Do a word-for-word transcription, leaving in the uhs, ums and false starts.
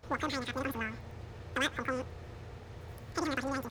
หัวเครื่องไทยนะครับไม่ต้องสำรองแต่ว่าของคงให้ที่ทำงานต่อที่นี่ได้จริง